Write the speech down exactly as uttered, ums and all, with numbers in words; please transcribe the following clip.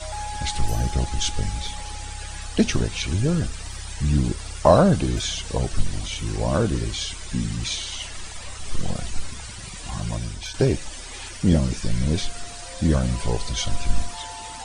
is the wide open space that you actually are. You are this openness, you are this peace or harmonious state. The only thing is, we are involved in something else.